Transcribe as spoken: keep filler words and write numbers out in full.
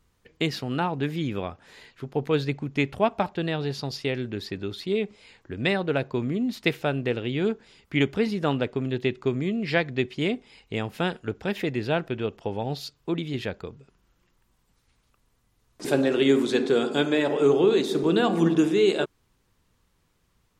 et son art de vivre. Je vous propose d'écouter trois partenaires essentiels de ces dossiers, le maire de la commune, Stéphane Delrieux, puis le président de la communauté de communes, Jacques Despiers, et enfin le préfet des Alpes de Haute-Provence, Olivier Jacob. Stéphane Delrieux, vous êtes un maire heureux et ce bonheur, vous le devez à